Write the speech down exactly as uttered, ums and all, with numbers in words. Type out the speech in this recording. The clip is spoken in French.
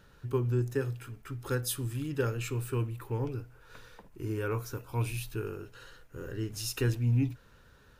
Une pomme de terre tout, tout prête sous vide à réchauffer au micro-ondes. Et alors que ça prend juste euh, allez, dix à quinze minutes.